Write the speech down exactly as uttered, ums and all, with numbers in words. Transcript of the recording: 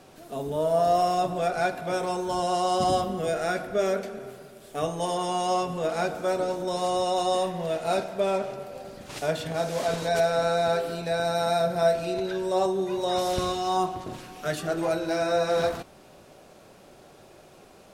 الله أكبر الله أكبر الله أكبر الله أكبر أشهد أن لا إله إلا الله أشهد أن لا